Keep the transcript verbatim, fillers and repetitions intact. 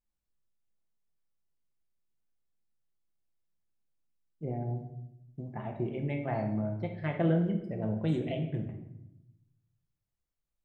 Dạ, hiện tại thì em đang làm ờ, chắc hai cái lớn nhất sẽ là một cái dự án trường